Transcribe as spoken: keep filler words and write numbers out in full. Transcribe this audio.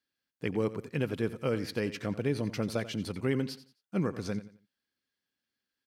They work with innovative early-stage companies on transactions and agreements and represent